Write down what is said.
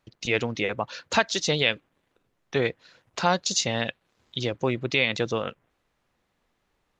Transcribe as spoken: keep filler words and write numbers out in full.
碟中谍吧。他之前也对他之前也播一部电影叫做